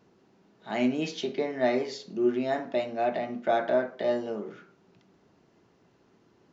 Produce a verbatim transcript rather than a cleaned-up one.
Hainanese Chicken Rice Durian Pengat and Prata Telur